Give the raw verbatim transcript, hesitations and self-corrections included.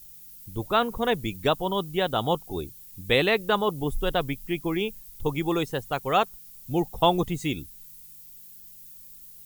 দোকানখনে বিজ্ঞাপনত দিয়া দামতকৈ বেলেগ দামত বস্তু এটা বিক্ৰী কৰি ঠগিবলৈ চেষ্টা কৰাত মোৰ খং উঠিছিল।